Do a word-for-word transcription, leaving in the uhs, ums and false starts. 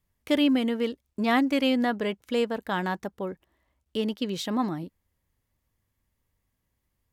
Bakery മെനുവിൽ ഞാൻ തിരയുന്ന ബ്രെഡ് ഫ്ലേവർ കാണാത്തപ്പോൾ എനിക്ക് വിഷമമായി.